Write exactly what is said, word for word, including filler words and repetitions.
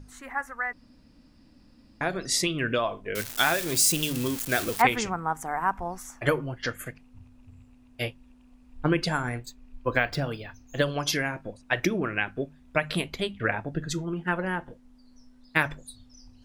She has a red... I haven't seen your dog, dude. I haven't even seen you move from that location. Everyone loves our apples. I don't want your freaking... Hey, how many times will I gotta tell you? I don't want your apples. I do want an apple, but I can't take your apple because you won't let me have an apple. Apples.